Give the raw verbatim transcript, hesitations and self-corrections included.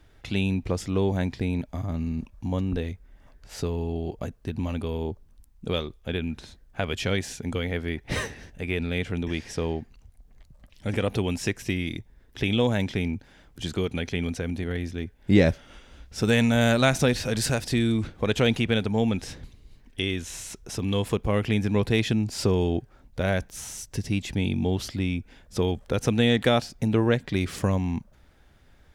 clean plus low hang clean on Monday, so I didn't want to go. Well, I didn't have a choice in going heavy again later in the week, so I'll get up to one sixty clean low hang clean, which is good, and I clean one seventy very easily. Yeah. So then uh, last night I just have to, what I try and keep in at the moment is some no foot power cleans in rotation. So that's to teach me mostly, so that's something I got indirectly from